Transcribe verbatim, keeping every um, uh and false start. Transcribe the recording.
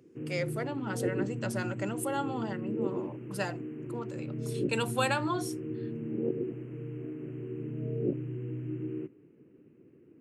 que fuéramos a hacer una cita, o sea, no, que no fuéramos al mismo, o sea, ¿cómo te digo? Que no fuéramos